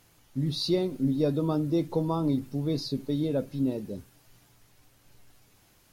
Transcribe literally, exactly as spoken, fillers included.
Lucien lui a demandé comment il pouvait se payer la Pinède.